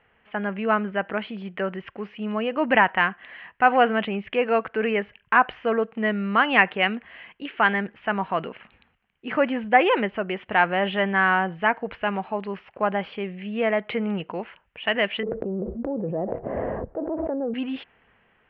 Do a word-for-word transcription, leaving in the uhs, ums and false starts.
Postanowiłam zaprosić do dyskusji mojego brata, Pawła Zmaczyńskiego, który jest absolutnym maniakiem i fanem samochodów. I choć zdajemy sobie sprawę, że na zakup samochodu składa się wiele czynników, przede wszystkim budżet, to postanowiliśmy